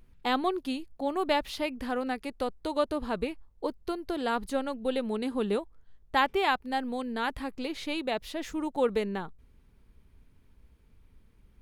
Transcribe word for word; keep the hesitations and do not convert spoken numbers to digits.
এমনকি কোনও ব্যবসায়িক ধারণাকে তত্ত্বগতভাবে অত্যন্ত লাভজনক বলে মনে হলেও, তাতে আপনার মন না থাকলে সেই ব্যবসা শুরু করবেন না।